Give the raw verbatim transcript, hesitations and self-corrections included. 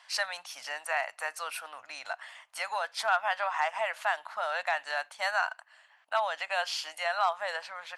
生命体征在在做出努力了。结果吃完饭之后还开始犯困，我就感觉天哪，那我这个时间浪费的是不是